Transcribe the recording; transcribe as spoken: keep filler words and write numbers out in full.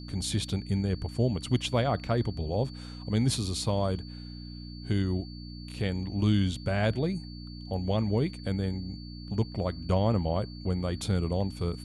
consistent in their performance, which they are capable of. I mean, this is a side who can lose badly on one week and then look like dynamite when they turn it on for